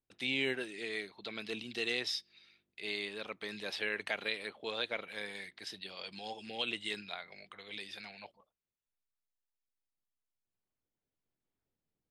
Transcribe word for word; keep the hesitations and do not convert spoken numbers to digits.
Compartir eh, justamente el interés, eh, de repente hacer carre- juegos de carrera, qué sé yo, de modo, modo leyenda, como creo que le dicen a unos juegos.